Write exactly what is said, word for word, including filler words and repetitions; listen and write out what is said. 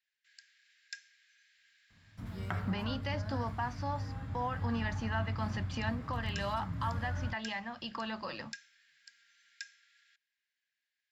Benítez tuvo pasos por Universidad de Concepción, Cobreloa, Audax Italiano y Colo-Colo.